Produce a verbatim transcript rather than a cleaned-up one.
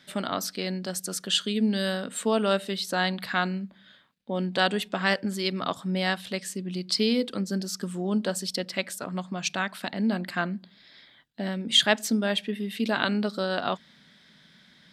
davon ausgehen, dass das Geschriebene vorläufig sein kann. Und dadurch behalten sie eben auch mehr Flexibilität und sind es gewohnt, dass sich der Text auch nochmal stark verändern kann. Ähm, ich schreibe zum Beispiel wie viele andere auch